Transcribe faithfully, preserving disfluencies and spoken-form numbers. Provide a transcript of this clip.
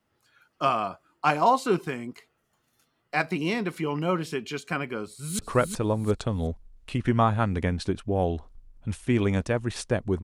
Uh, I also think at the end, if you'll notice, it just kind of goes... Zzz. Crept along the tunnel, keeping my hand against its wall, and feeling at every step with